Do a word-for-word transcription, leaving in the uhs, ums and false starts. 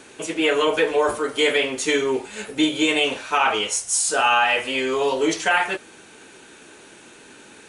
To be a little bit more forgiving to beginning hobbyists. Uh, if you lose track of